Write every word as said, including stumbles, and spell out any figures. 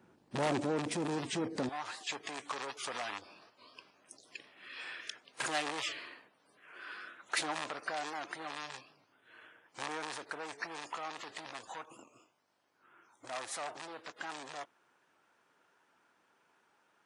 បងប្អូនជួបជួបទាំងអស់ជាទីគោរពស្រឡាញ់ថ្ងៃនេះខ្ញុំប្រកាសថាខ្ញុំមានសេចក្តីក្រៀមក្រំជាទីបំផុតដោយសោកនាដកម្ម